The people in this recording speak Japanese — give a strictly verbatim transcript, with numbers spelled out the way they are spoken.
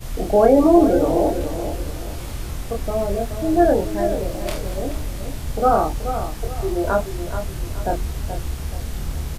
五右衛門風呂とか、那須金原に入るのが、こっちにあった。